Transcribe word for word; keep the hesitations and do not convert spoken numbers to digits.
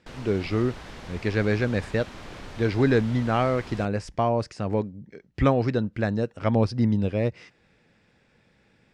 de jeu euh, que j'avais jamais fait. De jouer le mineur qui est dans l'espace, qui s'en va plonger dans une planète, ramasser des minerais.